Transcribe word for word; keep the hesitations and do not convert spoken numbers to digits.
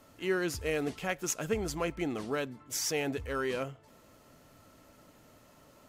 ears and the cactus. I think this might be in the red sand area.